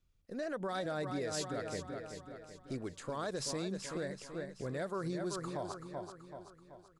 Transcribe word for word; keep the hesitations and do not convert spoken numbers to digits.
And then a bright idea struck him. He would try the same trick whenever he was caught.